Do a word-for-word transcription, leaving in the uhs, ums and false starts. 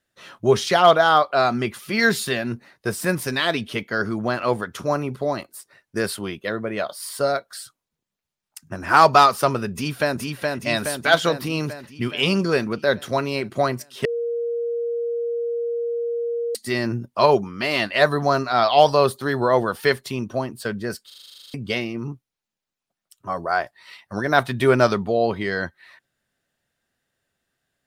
We'll shout out uh, McPherson, the Cincinnati kicker, who went over twenty points this week. Everybody else sucks. And how about some of the defense, defense, and defense, special defense, teams? Defense, New defense, England with their twenty-eight points. In oh man, everyone, uh, all those three were over fifteen points. So just game. All right, and we're gonna have to do another bowl here.